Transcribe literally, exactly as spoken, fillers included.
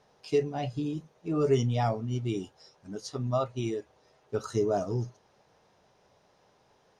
Felly mae hi yw'r un iawn i fi yn y tymor hir, gewch chi weld.